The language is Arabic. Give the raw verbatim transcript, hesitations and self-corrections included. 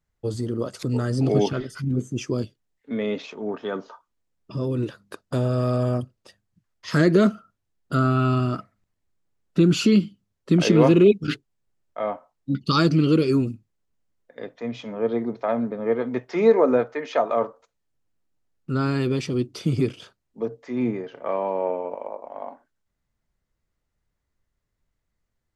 وزير الوقت كنا عايزين نخش قول. على الاسم المصري شوية. ماشي، قول يلا. هقول لك آه حاجة آه تمشي تمشي من غير ايوه. رجل اه. وبتعيط من غير عيون. بتمشي من غير رجل، بتتعامل من غير، بتطير ولا بتمشي على الارض؟ لا يا باشا، بتطير. بتطير اه.